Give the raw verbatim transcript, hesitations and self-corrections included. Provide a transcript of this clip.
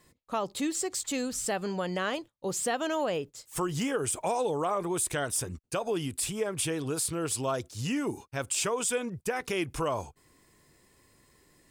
Call two six two, seven one nine, zero seven zero eight. For years, all around Wisconsin, W T M J listeners like you have chosen Decade Pro.